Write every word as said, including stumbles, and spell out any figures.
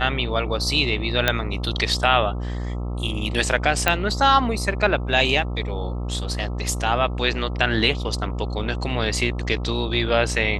tsunami o algo así debido a la magnitud que estaba. Y nuestra casa no estaba muy cerca a la playa, pero, pues, o sea, estaba pues no tan lejos tampoco. No es como decir que tú vivas en